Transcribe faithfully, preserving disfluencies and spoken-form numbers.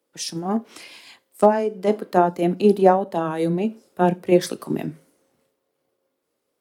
Vai deputātiem ir jautājumi par priekšlikumiem?